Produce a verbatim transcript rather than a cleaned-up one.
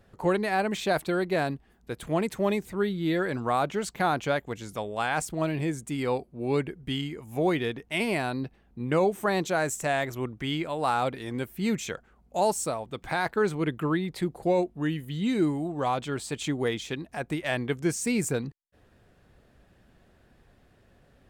According to Adam Schefter, again, the twenty twenty-three year in Rodgers' contract, which is the last one in his deal, would be voided, and no franchise tags would be allowed in the future. Also, the Packers would agree to, quote, review Rodgers' situation at the end of the season.